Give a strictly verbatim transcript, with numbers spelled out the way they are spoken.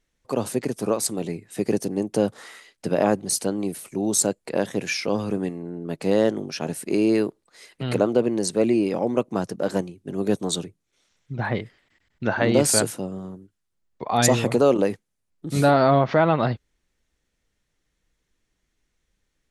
بكره فكرة الرأسمالية، فكرة ان انت تبقى قاعد مستني فلوسك اخر الشهر من مكان ومش عارف ايه. مم. الكلام ده بالنسبة لي عمرك ما هتبقى غني من وجهة نظري. ده حقيقي. ده حقيقي بس فعلا. ف صح ايوه. كده ولا ايه؟ ده هو فعلا ايوه.